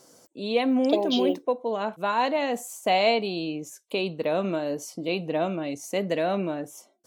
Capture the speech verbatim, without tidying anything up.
E é muito, Entendi. muito popular. Várias séries, K-dramas, J-dramas, C-dramas